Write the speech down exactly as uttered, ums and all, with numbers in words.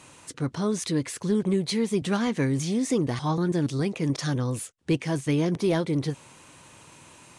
It's proposed to exclude New Jersey drivers using the Holland and Lincoln tunnels because they empty out into